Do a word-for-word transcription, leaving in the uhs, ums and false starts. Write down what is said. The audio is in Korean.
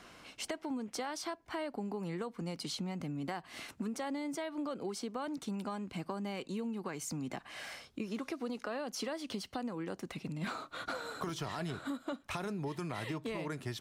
휴대폰 문자 샵 팔공공일로 보내주시면 됩니다. 문자는 짧은 건 오십 원, 긴 건 백 원의 이용료가 있습니다. 이렇게 보니까요. 지라시 게시판에 올려도 되겠네요. 그렇죠. 아니 다른 모든 라디오 프로그램 예. 게시판